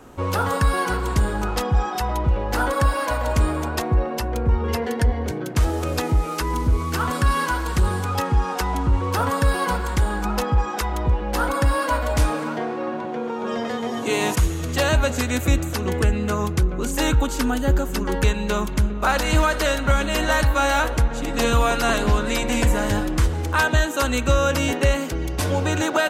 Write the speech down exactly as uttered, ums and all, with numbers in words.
Chiri fit fulu kwendo, usiku chimayaka fulu kendo. Body hot and burning like fire. She the one I only desire. Amen sonny go day. Mubili we